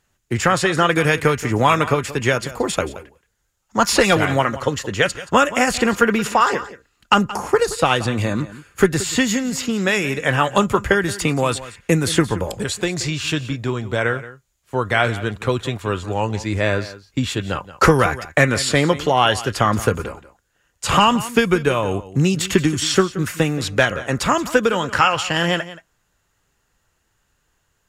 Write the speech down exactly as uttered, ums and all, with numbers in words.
Are you trying to say he's not a good head coach? Would you want him to coach the Jets? Of course I would. I'm not saying I wouldn't want him to coach the Jets. I'm not asking him for to be fired. I'm criticizing him for decisions he made and how unprepared his team was in the Super Bowl. There's things he should be doing better for a guy who's been coaching for as long as he has. He should know. Correct. And the same applies to Tom Thibodeau. Tom Thibodeau needs to do certain things better. And Tom Thibodeau and Kyle Shanahan